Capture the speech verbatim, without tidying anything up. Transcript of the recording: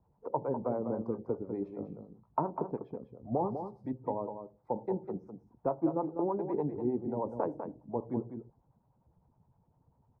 of environmental preservation and protection must be taught from infancy. That will not only be engraved in our psyche, but will